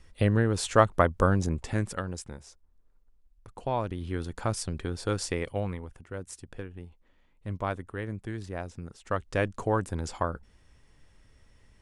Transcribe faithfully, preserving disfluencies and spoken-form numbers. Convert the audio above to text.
Amory was struck by Burns' intense earnestness, the quality he was accustomed to associate only with the dread stupidity, and by the great enthusiasm that struck dead chords in his heart.